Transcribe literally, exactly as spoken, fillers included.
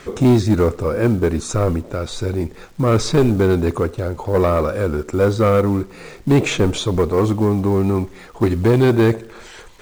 A kézirata emberi számítás szerint már Szent Benedek atyánk halála előtt lezárul, mégsem szabad azt gondolnunk, hogy Benedek